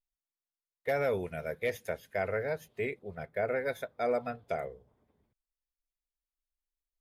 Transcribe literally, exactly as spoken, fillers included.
Cada una d'aquestes càrregues té una càrrega elemental.